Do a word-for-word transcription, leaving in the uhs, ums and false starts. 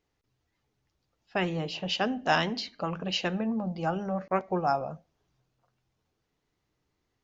Feia seixanta anys que el creixement mundial no reculava.